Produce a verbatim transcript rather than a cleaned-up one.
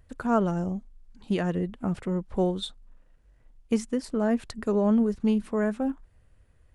"Mister Carlyle," he added after a pause, "is this life to go on with me forever?"